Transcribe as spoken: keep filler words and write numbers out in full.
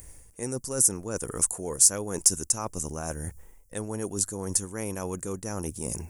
In the pleasant weather, of course, I went to the top of the ladder, and when it was going to rain I would go down again,